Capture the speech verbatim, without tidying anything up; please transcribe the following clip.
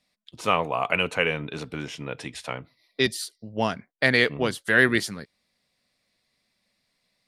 It's not a lot. I know tight end is a position that takes time. It's one, and it mm-hmm. was very recently.